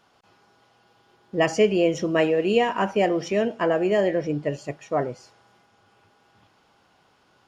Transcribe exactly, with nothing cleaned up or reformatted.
La serie en su mayoría hace alusión a la vida de los intersexuales.